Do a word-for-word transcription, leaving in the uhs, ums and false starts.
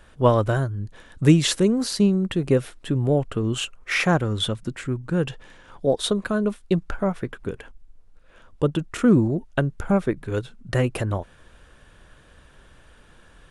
Well then, these things seem to give to mortals shadows of the true good, or some kind of imperfect good. But the true and perfect good they cannot.